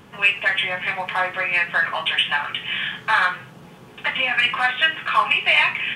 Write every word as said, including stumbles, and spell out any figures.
Wait, Doctor Youngkin will probably bring you in for an ultrasound. Um, if you have any questions, call me back.